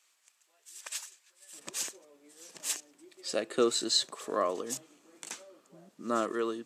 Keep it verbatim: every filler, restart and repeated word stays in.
Psychosis Crawler. Not really